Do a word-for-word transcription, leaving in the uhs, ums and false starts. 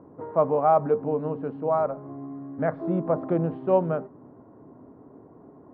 favorable pour nous ce soir. Merci parce que nous sommes